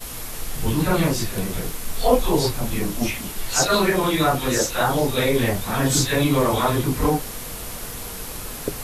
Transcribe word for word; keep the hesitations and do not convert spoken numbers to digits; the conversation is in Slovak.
Budú tam jazyce, koľko sa tam tie ušli. A samozrejme oni vám povedia, samozrejme, máme tu seniorov, máme tu pro